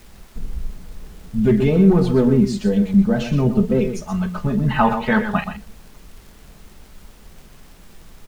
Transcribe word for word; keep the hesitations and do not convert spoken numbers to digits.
The game was released during congressional debates on the Clinton health care plan.